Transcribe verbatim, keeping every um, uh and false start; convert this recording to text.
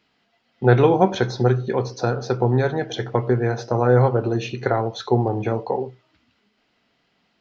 Nedlouho před smrtí otce se poměrně překvapivě stala jeho vedlejší královskou manželkou.